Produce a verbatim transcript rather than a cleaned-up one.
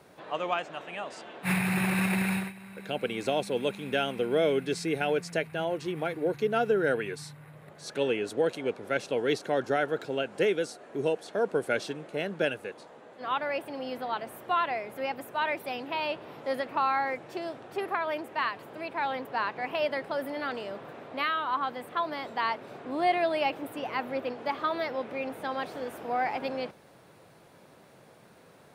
Otherwise, nothing else. The company is also looking down the road to see how its technology might work in other areas. Scully is working with professional race car driver Colette Davis, who hopes her profession can benefit. In auto racing, we use a lot of spotters. So we have a spotter saying, hey, there's a car two, two car lanes back, three car lanes back, or hey, they're closing in on you. Now I'll have this helmet that literally I can see everything. The helmet will bring so much to the sport. I think it